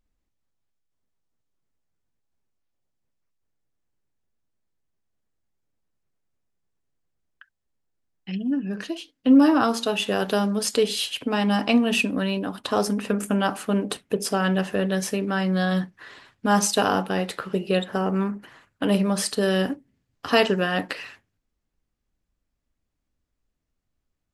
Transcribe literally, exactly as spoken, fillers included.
Ja, wirklich? In meinem Austauschjahr, da musste ich meiner englischen Uni noch tausendfünfhundert Pfund bezahlen dafür, dass sie meine Masterarbeit korrigiert haben. Und ich musste Heidelberg